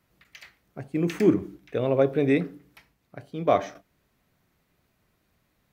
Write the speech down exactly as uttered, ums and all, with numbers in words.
aqui no furo. Então ela vai prender aqui embaixo.